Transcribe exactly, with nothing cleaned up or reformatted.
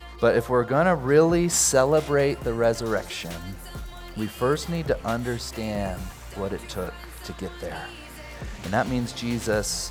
But if we're going to really celebrate the resurrection, we first need to understand what it took to get there. And that means Jesus